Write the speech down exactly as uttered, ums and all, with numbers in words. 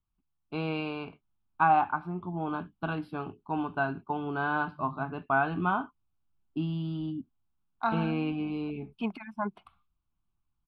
eh, ha- hacen como una tradición como tal, con unas hojas de palma y Ah, eh, qué interesante.